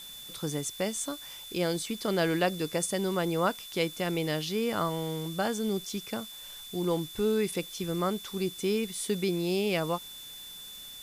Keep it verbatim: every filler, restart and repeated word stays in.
d'autres espèces. Et ensuite, on a le lac de Castelnau-Magnoac qui a été aménagé en base nautique où l'on peut effectivement tout l'été se baigner et avoir